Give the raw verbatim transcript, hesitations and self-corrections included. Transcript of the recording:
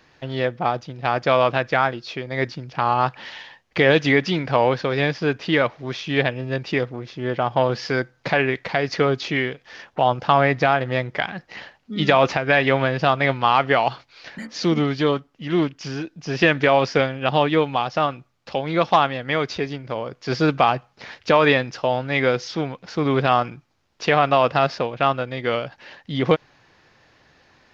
半夜把警察叫到他家里去，那个警察给了几个镜头，首先是剃了胡须，很认真剃了胡须，然后是开始开车去往汤唯家里面赶，一嗯脚踩在油门上，那个码表速度就一路直直线飙升，然后又马上同一个画面没有切镜头，只是把焦点从那个速速度上切换到他手上的那个已婚